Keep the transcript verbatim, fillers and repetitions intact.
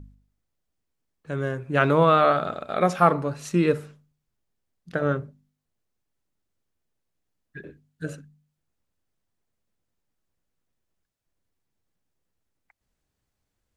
تمام، يعني هو راس حربة سي اف. تمام. بس.